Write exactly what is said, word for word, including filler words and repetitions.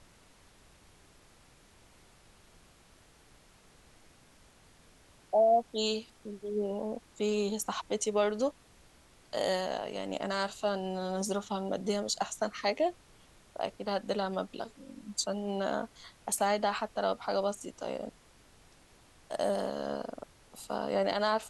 اه في في في صاحبتي برضو. آه يعني انا عارفة ان ظروفها المادية مش احسن حاجة، فاكيد هديلها مبلغ عشان آه، اساعدها حتى لو بحاجة بسيطة يعني. آه فيعني انا عارفة